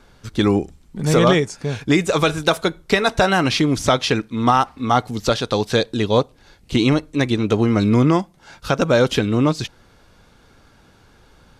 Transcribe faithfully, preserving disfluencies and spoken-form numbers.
כאילו, נגד לידס, כן. לידס, אבל זה דווקא כן נתן לאנשים מושג של מה, מה הקבוצה שאתה רוצה לראות, כי אם נגיד מדברים על נונו, אחת הבעיות של נונו זה